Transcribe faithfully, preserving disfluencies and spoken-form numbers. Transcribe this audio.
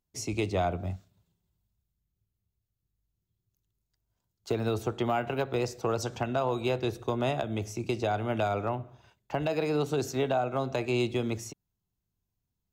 Mixie के jar में। चलिए दोस्तों, टमाटर का पेस्ट थोड़ा सा ठंडा हो गया तो इसको मैं अब मिक्सी के जार में डाल रहा हूँ। ठंडा करके दोस्तों इसलिए डाल रहा हूँ ताकि ये जो मिक्सी